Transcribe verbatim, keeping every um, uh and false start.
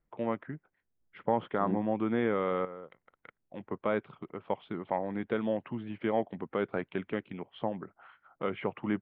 convaincu. Je pense qu'à un mmh. moment donné, euh, on peut pas être forcé, enfin, on est tellement tous différents qu'on peut pas être avec quelqu'un qui nous ressemble euh, sur tous les